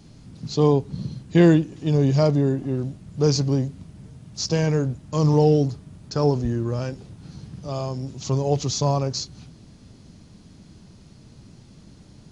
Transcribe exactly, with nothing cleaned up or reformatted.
So here, you know, you have your, your basically standard unrolled teleview, right, um, from the ultrasonics.